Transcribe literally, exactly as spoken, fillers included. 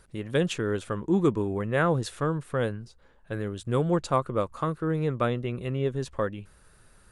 The adventurers from Oogaboo were now his firm friends, and there was no more talk about conquering and binding any of his party.